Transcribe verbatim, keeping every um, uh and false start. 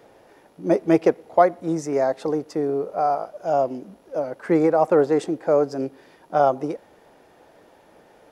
make, make it quite easy, actually, to uh, um, uh, create authorization codes. And uh, the